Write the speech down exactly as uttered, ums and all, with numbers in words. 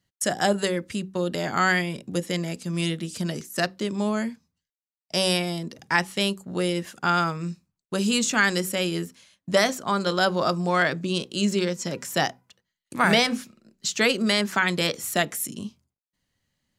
to other people that aren't within that community can accept it more. And I think with um, what he's trying to say is that's on the level of more being easier to accept. Right. Men, straight men find that sexy.